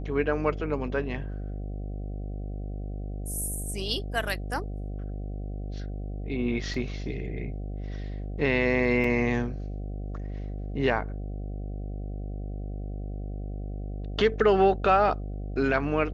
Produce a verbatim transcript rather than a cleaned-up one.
Que hubieran muerto en la montaña. Sí, correcto. Y sí, sí. Eh, ya. ¿Qué provoca la muerte